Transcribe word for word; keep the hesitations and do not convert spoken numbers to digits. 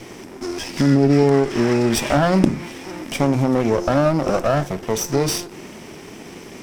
Home radio is on. Turn the home radio on or off. I press this.